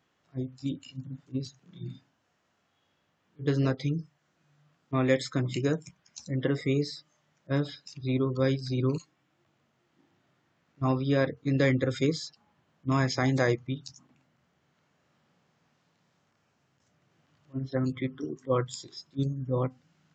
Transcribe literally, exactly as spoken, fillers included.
hide the interface. It is nothing. Now let's configure interface f zero by zero. Now we are in the interface. Now assign the I P one seventy-two dot sixteen dot